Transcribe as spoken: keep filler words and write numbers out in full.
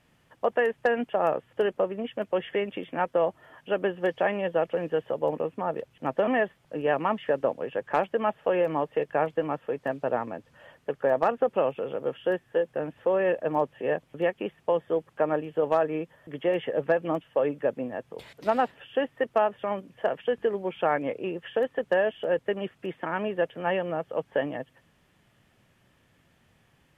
Bo to jest ten czas, który powinniśmy poświęcić na to, żeby zwyczajnie zacząć ze sobą rozmawiać. Natomiast ja mam świadomość, że każdy ma swoje emocje, każdy ma swój temperament. Tylko ja bardzo proszę, żeby wszyscy te swoje emocje w jakiś sposób kanalizowali gdzieś wewnątrz swoich gabinetów. Na nas wszyscy patrzą, wszyscy Lubuszanie i wszyscy też tymi wpisami zaczynają nas oceniać.